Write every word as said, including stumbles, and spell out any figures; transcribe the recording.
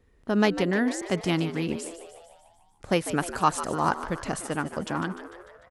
But my dinner's at Danny Reeves. Place must cost a lot, protested Uncle John.